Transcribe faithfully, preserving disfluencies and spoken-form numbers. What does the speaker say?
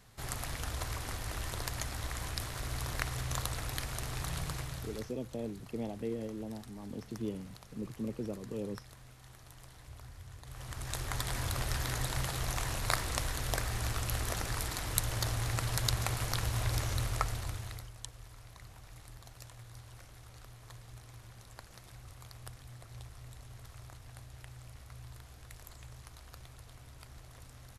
والاسئله بتاع الكيمياء العاديه اللي انا ما نقصت فيها يعني، انا كنت مركز على القضايا بس.